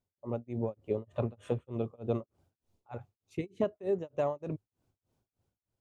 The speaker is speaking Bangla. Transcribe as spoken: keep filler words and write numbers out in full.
আমরা দিব আরকি অনুষ্ঠানটা সু সুন্দর করার জন্য। আর সেই সাথে যাতে আমাদের